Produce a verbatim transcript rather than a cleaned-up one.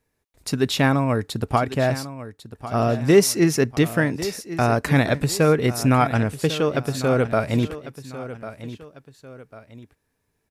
to the channel or to the podcast. Uh, this is a different uh, kind of episode. It's not an official episode about any episode about any episode about any